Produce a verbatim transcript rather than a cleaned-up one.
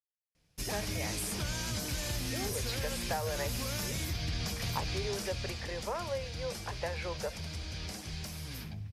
Сорвясь. Девочка стала расти, а береза прикрывала ее от ожогов